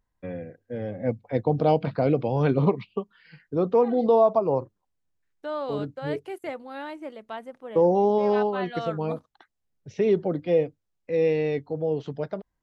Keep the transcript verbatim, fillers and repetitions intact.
Eh, eh, he, he comprado pescado y lo pongo en el horno. Entonces todo el mundo va para el horno, Todo, todo el porque que se mueva y se le pase por el frente va todo para el el que se mueve, horno. sí, porque eh, como supuestamente